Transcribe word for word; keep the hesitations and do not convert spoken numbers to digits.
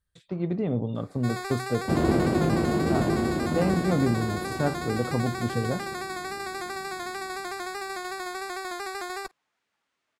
çeşitli gibi değil mi bunlar? Fındık, fıstık. Yani benziyor birbirine. Sert böyle kabuklu şeyler.